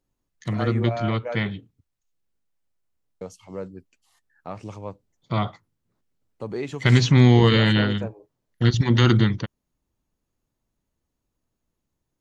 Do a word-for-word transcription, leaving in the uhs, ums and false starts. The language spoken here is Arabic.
كان براد بيت اللي هو ايوه جدع. التاني. ايوه صح، براد بيت. انا اتلخبطت. صح. طب ايه، شفت كان اسمه شفت له افلام ايه آه، تانية؟ كان اسمه دردن.